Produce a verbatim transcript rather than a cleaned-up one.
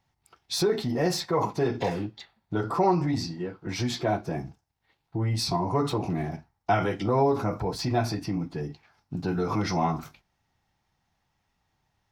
Ceux qui escortaient Paul le conduisirent jusqu'à Athènes, puis s'en retournèrent avec l'ordre pour Silas et Timothée de le rejoindre.